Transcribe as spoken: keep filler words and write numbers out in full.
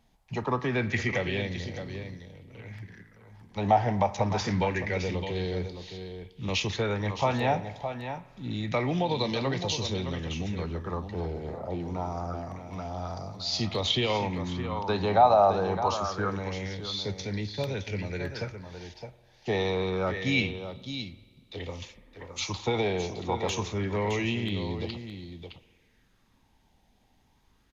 Yo creo que identifica bien, identifica bien eh, una imagen bastante simbólica de lo que nos sucede en España y de algún modo también lo que está sucediendo en el mundo. Yo creo que hay una, una situación de llegada de posiciones extremistas de extrema derecha que aquí, aquí sucede lo que ha sucedido hoy.